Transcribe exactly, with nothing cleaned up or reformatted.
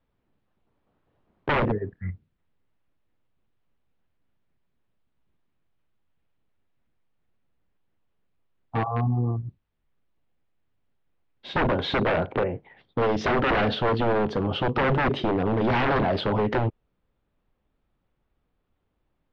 对对对。哦，是的，是的，对，所以相对来说，就怎么说，多对体能的压力来说会更